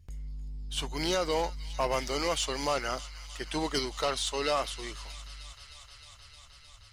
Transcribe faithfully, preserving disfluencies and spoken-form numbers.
Su cuñado abandonó a su hermana, que tuvo que educar sola a su hijo.